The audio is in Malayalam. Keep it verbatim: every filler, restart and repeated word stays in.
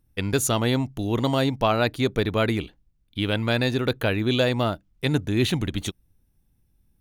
എന്റെ സമയം പൂർണ്ണമായും പാഴാക്കിയ പരിപാടിയിൽ ഇവന്റ് മാനേജരുടെ കഴിവില്ലായ്മ എന്നെ ദേഷ്യം പിടിപ്പിച്ചു.